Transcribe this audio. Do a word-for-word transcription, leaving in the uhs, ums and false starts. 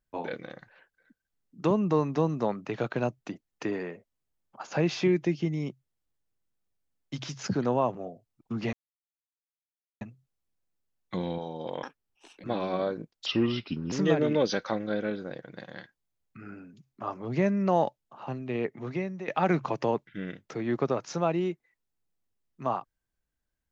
そうだよね。どんどんどんどんでかくなっていって、最終的に行き着くのはもう無限。おーまあ、正直人間の脳じゃ考えられないよね。うん。まあ、無限の判例、無限であることということは、つまり、まあ、